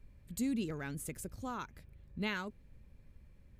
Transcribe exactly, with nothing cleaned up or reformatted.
duty around six o'clock. Now,